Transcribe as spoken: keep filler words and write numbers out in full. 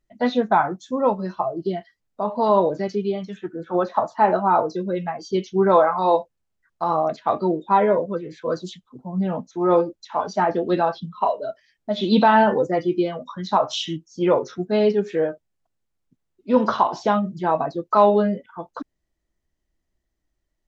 但是反而猪肉会好一点。包括我在这边，就是比如说我炒菜的话，我就会买一些猪肉，然后呃炒个五花肉，或者说就是普通那种猪肉炒一下，就味道挺好的。但是，一般我在这边我很少吃鸡肉，除非就是用烤箱，你知道吧？就高温，然后